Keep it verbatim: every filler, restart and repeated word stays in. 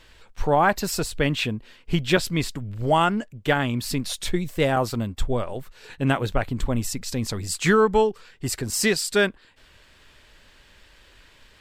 Prior to suspension, he just missed one game since two thousand twelve, and that was back in twenty sixteen. So he's durable, he's consistent.